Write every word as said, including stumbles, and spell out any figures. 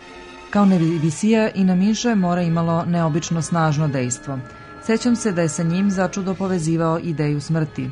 Kao Nevisija i na miše more imalo neobično snažno dejstvo. Sećam se da je sa njim začudo povezivao ideju smrti.